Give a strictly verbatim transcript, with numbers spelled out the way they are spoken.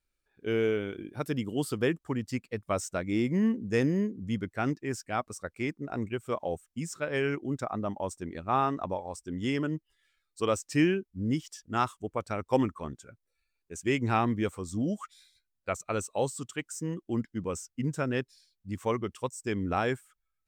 äh, hatte die große Weltpolitik etwas dagegen, denn wie bekannt ist, gab es Raketenangriffe auf Israel, unter anderem aus dem Iran, aber auch aus dem Jemen, sodass Till nicht nach Wuppertal kommen konnte. Deswegen haben wir versucht, das alles auszutricksen und übers Internet die Folge trotzdem live